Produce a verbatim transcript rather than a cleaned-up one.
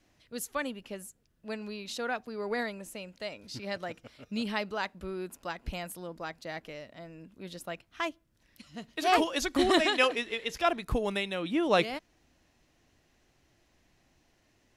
It was funny because when we showed up, we were wearing the same thing. She had like knee-high black boots, black pants, a little black jacket, and we were just like, hi. Is it cool? Is it cool when they know? It, it's got to be cool when they know you. Like, yeah.